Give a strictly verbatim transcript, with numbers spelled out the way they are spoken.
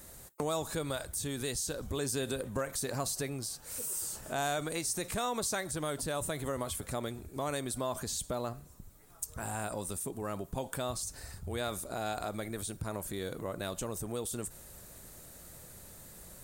Welcome to this Blizzard Brexit hustings. Um, it's the Karma Sanctum Hotel. Thank you very much for coming. My name is Marcus Speller. Uh, of the Football Ramble podcast. We have uh, a magnificent panel for you right now. Jonathan Wilson of